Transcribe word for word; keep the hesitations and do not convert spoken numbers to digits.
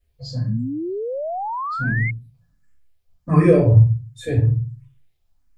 Sì. Sì. No, io sì.